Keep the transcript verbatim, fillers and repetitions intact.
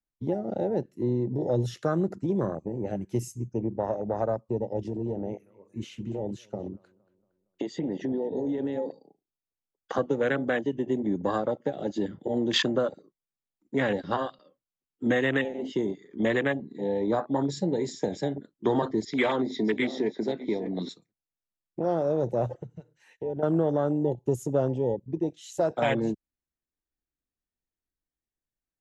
Ya evet, e, bu alışkanlık değil mi abi? Yani kesinlikle bir bah- baharatlı ya da acılı yeme işi bir alışkanlık. Kesinlikle. Çünkü o, o yemeğe tadı veren bence dediğim gibi baharat ve acı. Onun dışında yani ha meleme şey melemen e, yapmamışsın da istersen domatesi yağın içinde bir süre kızart ye ondan sonra. Ha evet abi. Önemli olan noktası bence o. Bir de kişisel tercih. Aynen